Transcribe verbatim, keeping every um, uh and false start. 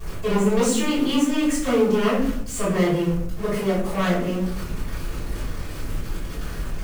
It is a mystery easily explained, dear, said Lady, looking up quietly.